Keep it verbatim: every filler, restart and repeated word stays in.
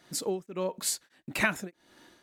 Orthodox and Catholic